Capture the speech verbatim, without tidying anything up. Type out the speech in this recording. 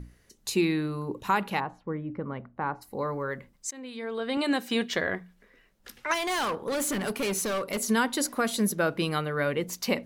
to podcasts where you can like fast forward. Cindy, you're living in the future. I know. Listen, okay, so it's not just questions about being on the road, it's tips.